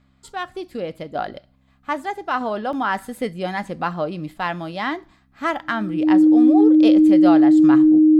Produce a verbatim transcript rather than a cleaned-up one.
خوشبختی تو اعتداله. حضرت بهاءالله مؤسس دیانت بهایی میفرمایند هر امری از امور اعتدالش محبوب.